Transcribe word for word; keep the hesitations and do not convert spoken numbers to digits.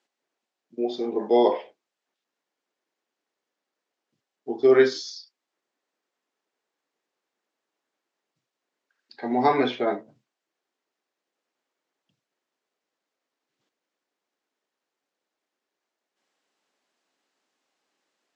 موسم جبار وتوريس كان مهمش فعلا.